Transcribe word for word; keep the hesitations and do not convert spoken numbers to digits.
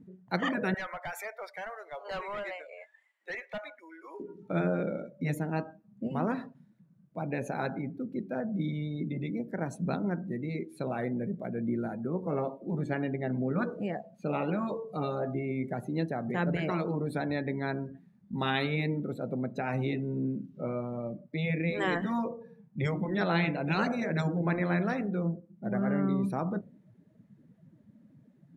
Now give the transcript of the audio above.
Aku udah tanya sama Kak Seto, sekarang udah nggak boleh, boleh gitu. Ya. Jadi tapi dulu uh, ya sangat hmm. malah pada saat itu kita dididiknya keras banget. Jadi selain daripada dilado, kalau urusannya dengan mulut ya. selalu uh, dikasihnya cabai. Tapi kalau urusannya dengan main terus atau mecahin uh, piring nah. itu dihukumnya lain. Ada lagi, ada hukumannya lain-lain tuh. Kadang-kadang hmm. disabet.